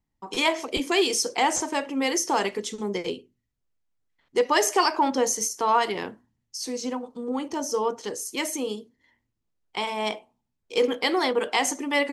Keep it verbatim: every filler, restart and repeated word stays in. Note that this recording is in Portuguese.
E, é- e foi isso. Essa foi a primeira história que eu te mandei. Depois que ela contou essa história, surgiram muitas outras. E assim, é, eu, eu não lembro. Essa primeira